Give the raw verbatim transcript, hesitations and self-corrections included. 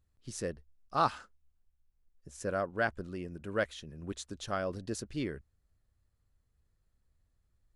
He said, "Ah!" and set out rapidly in the direction in which the child had disappeared.